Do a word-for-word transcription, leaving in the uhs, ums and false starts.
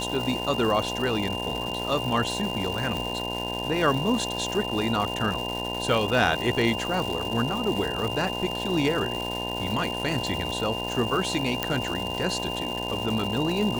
of the other Australian forms of marsupial animals, they are most strictly nocturnal, so that if a traveler were not aware of that peculiarity, he might fancy himself traversing a country destitute of the mammalian